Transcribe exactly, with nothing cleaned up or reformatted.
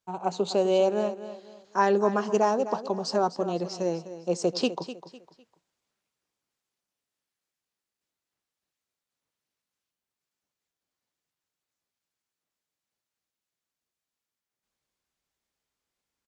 a, a suceder algo más grave, pues cómo se va a poner ese, ese chico.